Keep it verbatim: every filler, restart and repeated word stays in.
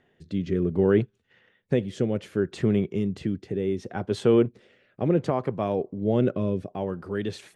D J Ligori. Thank you so much for tuning into today's episode. I'm going to talk about one of our greatest